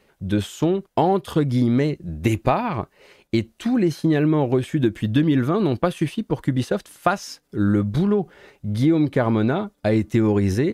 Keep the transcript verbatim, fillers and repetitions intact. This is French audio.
de son entre guillemets départ. Et tous les signalements reçus depuis deux mille vingt n'ont pas suffi pour qu'Ubisoft fasse le boulot. Guillaume Carmona a théorisé